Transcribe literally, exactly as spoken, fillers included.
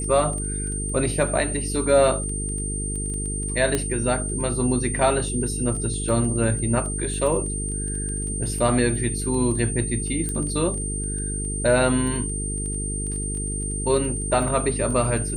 war. Und ich habe eigentlich sogar, ehrlich gesagt, immer so musikalisch ein bisschen auf das Genre hinabgeschaut. Es war mir irgendwie zu repetitiv und so. Ähm, und dann habe ich aber halt zu